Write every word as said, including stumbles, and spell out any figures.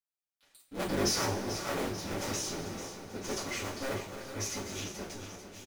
L'adolescent montra la vie facile, peut-être chanteur, resté digital.